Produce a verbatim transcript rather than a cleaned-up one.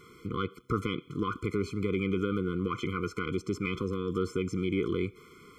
like prevent lockpickers from getting into them, and then watching how this guy just dismantles all of those things immediately.